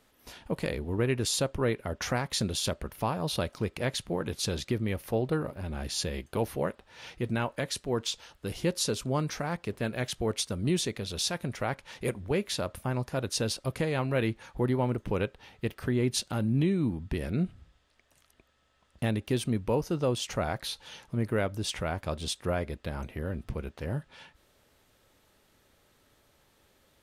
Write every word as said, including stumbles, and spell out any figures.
Okay, we're ready to separate our tracks into separate files. I click Export. It says give me a folder, and I say go for it. It now exports the hits as one track. It then exports the music as a second track. It wakes up Final Cut. It says, okay, I'm ready. Where do you want me to put it? It creates a new bin, and it gives me both of those tracks. Let me grab this track. I'll just drag it down here and put it there.